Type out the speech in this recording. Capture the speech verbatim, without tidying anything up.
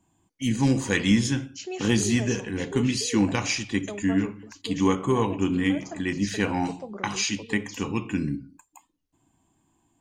Yvon Falise préside la commission d'architecture qui doit coordonner les différents architectes retenus.